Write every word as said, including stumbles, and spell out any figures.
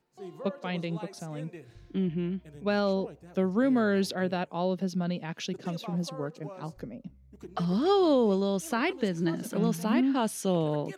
book binding, book selling. Mm-hmm. Well, the rumors are that all of his money actually comes from his work in alchemy. Oh, a little side business, a little side hustle.